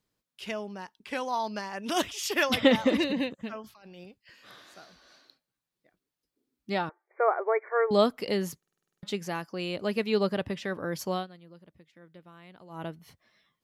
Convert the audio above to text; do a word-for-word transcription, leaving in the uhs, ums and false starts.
kill men, kill all men, like shit like that. Like, so funny. So yeah. Yeah. So like her look is much exactly like if you look at a picture of Ursula and then you look at a picture of Divine, a lot of